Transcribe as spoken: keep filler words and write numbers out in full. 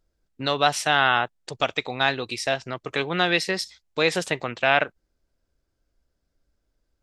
no vas a toparte con algo quizás, ¿no? Porque algunas veces puedes hasta encontrar